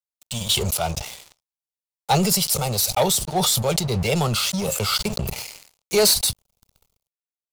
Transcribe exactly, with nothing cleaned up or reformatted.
die ich empfand. Angesichts meines Ausbruchs wollte der Dämon schier ersticken. Erst